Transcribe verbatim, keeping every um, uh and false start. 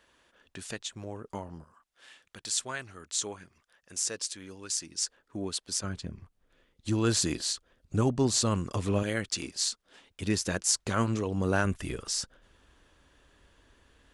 to fetch more armor. But the swineherd saw him, and said to Ulysses, who was beside him, Ulysses, noble son of Laertes, it is that scoundrel Melanthius.